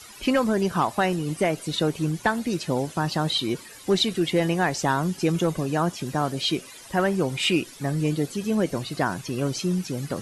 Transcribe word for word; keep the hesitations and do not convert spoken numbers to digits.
听众朋友你好，欢迎您再次收听当地球发烧时，我是主持人林尔翔。节目中朋友邀请到的是台湾永续能源基金会董事长简佑新简董